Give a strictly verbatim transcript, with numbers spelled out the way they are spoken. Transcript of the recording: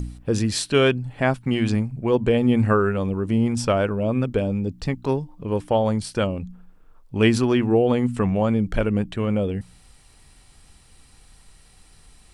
As he stood, half musing, Will Banion heard, on the ravine side around the bend, the tinkle of a falling stone, lazily rolling from one impediment to another.